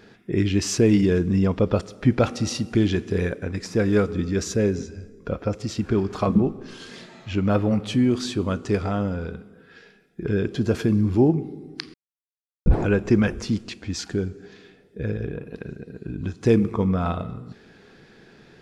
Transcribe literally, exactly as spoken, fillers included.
Et j'essaye, n'ayant pas part- pu participer, j'étais à l'extérieur du diocèse, pas participer aux travaux, je m'aventure sur un terrain euh, euh, tout à fait nouveau, à la thématique, puisque euh, le thème qu'on m'a